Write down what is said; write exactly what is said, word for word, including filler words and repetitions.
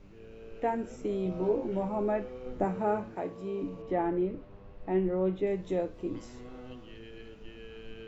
Tan Sebo, Mohammad Taha Haji Janil, and Roger Jerkins.